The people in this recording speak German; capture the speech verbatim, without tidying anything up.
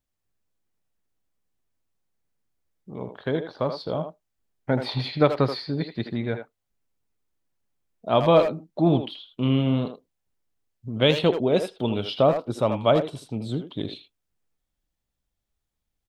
Okay, krass, ja. Hätte ich nicht gedacht, dass ich richtig liege. Aber gut. Mh, welcher U S-Bundesstaat ist am weitesten südlich?